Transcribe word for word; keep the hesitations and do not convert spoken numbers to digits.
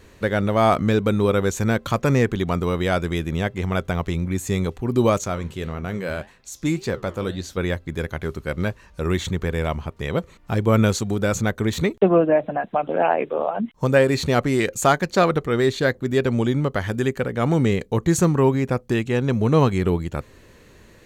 ගන්නවා මෙල්බන් නුවර වෙසෙන කතනය පිළිබඳව ව්‍යාධ වේදිනියක්. එහෙම නැත්නම් අපි ඉංග්‍රීසියෙන් පුරුදු භාෂාවෙන් කියනවා නම් ස්පීච් පැතොලොජිස්ට්වරියක් විදිහට කටයුතු කරන රිෂ්නි පෙරේරා මහත්මියව. අයිබෝන් සුබෝදෑසනක් රිෂ්නි. සුබෝදෑසනක් මතුරා අයිබෝන්. හොඳයි රිෂ්නි, අපි සාකච්ඡාවට ප්‍රවේශයක් විදිහට මුලින්ම පැහැදිලි කරගමු මේ ඔටිසම් රෝගී තත්ත්වය කියන්නේ මොන වගේ රෝගී තත්ත්වයක්?